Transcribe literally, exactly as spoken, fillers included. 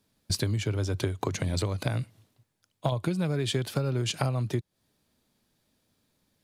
Ezt a műsorvezető Kocsonya Zoltán. A köznevelésért felelős államtitkár